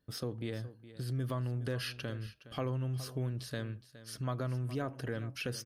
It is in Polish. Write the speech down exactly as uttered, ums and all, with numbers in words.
sobie, zmywaną deszczem, paloną słońcem, smaganą wiatrem przez